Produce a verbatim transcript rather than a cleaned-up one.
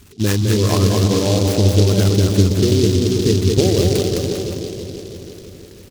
Men who are all for whatever they're doing.